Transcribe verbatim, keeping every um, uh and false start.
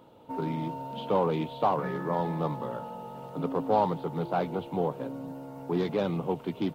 The story, Sorry, Wrong Number, and the performance of Miss Agnes Moorehead. We again hope to keep